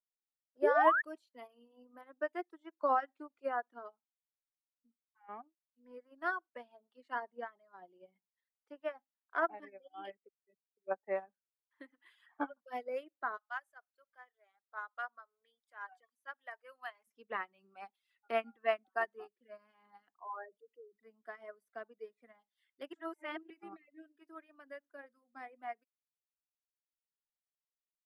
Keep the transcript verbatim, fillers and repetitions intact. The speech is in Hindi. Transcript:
यार कुछ नहीं, मैंने पता है तुझे कॉल क्यों किया था। हाँ। मेरी ना बहन की शादी आने वाली है। ठीक है। अब अरे भले वाह, ही ये तो बड़ी अच्छी बात है यार। अब भले ही पापा सब तो कर रहे हैं, पापा मम्मी चाचा सब लगे हुए हैं इसकी प्लानिंग में। टेंट वेंट का देख रहे हैं और जो केटरिंग का है उसका भी देख रहे हैं। लेकिन वो सैम दीदी, हाँ, मैं भी उनकी थोड़ी मदद कर दूं भाई, मैं भी।